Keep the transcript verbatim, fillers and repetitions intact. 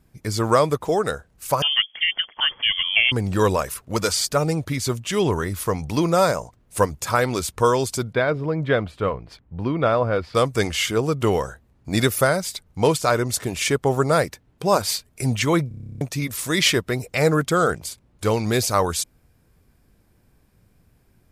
is around the corner. Find in your life with a stunning piece of jewelry from Blue Nile. From timeless pearls to dazzling gemstones, Blue Nile has something she'll adore. Need it fast? Most items can ship overnight. Plus, enjoy guaranteed free shipping and returns. Don't miss our